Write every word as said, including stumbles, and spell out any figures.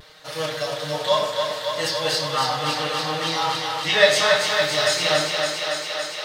il motor, después una microeconomía diversa, sia